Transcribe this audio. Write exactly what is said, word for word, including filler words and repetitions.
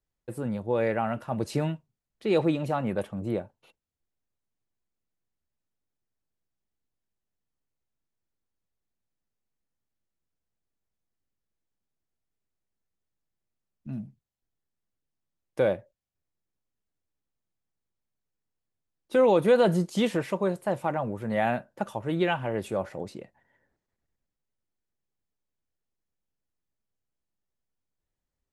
字你会让人看不清，这也会影响你的成绩啊。嗯，对。就是我觉得即即使社会再发展五十年，他考试依然还是需要手写。